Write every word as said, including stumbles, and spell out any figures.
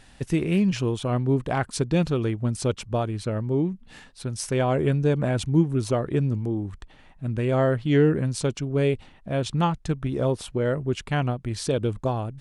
If the angels are moved accidentally when such bodies are moved, since they are in them as movers are in the moved, and they are here in such a way as not to be elsewhere, which cannot be said of God.